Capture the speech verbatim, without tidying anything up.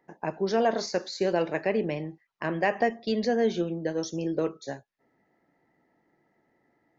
acusa la recepció del requeriment amb data quinze de juny de dos mil dotze.